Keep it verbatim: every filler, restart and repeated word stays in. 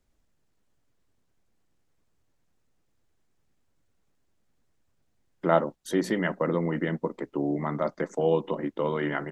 Claro, sí, sí, me acuerdo muy bien porque tú mandaste fotos y todo y a mí